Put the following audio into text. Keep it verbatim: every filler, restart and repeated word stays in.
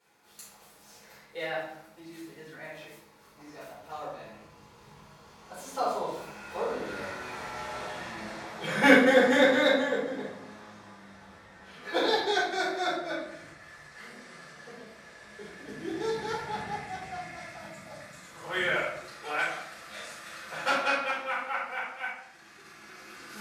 Yeah, he's using his rancher. He's got that power bank. That's the stuff full of order. Oh yeah.